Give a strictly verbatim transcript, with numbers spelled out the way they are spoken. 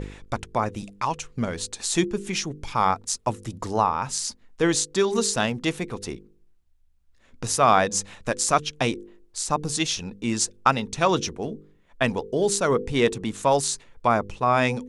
but by the outermost superficial parts of the glass, there is still the same difficulty. Besides that such a supposition is unintelligible, and will also appear to be false by applying